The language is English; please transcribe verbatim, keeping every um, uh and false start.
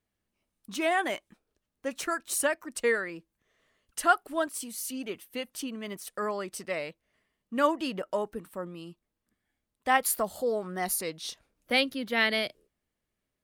Janet, the church secretary. Tuck wants you seated fifteen minutes early today. No need to open for me. That's the whole message. Thank you, Janet.